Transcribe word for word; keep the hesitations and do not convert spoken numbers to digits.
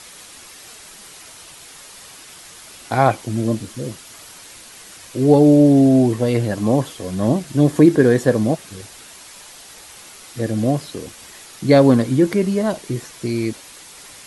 Ah, es muy buen paseo. Wow, es hermoso, ¿no? No fui, pero es hermoso. Hermoso. Ya, bueno, y yo quería, este,